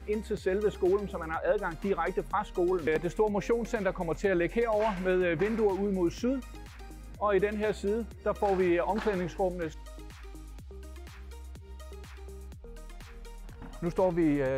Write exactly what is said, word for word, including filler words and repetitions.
ind til selve skolen, så man har adgang direkte fra skolen. Det store motionscenter kommer til at ligge herover med vinduer ud mod syd. Og i den her side, der får vi omklædningsrummene. Nu står vi